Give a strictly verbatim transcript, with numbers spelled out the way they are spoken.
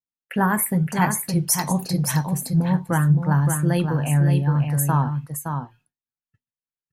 Glass and test tips often have a small ground glass label area on the side.